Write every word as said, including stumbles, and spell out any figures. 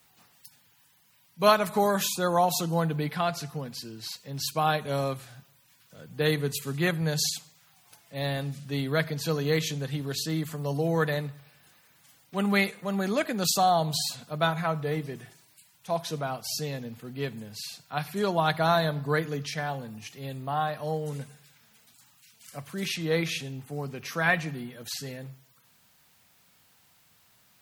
But, of course, there were also going to be consequences in spite of uh, David's forgiveness and the reconciliation that he received from the Lord. And when we when we look in the Psalms about how David talks about sin and forgiveness, I feel like I am greatly challenged in my own appreciation for the tragedy of sin